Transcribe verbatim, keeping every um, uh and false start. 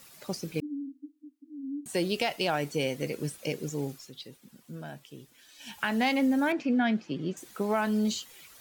possibly. So you get the idea that it was it was all sort of murky. And then in the nineteen nineties, grunge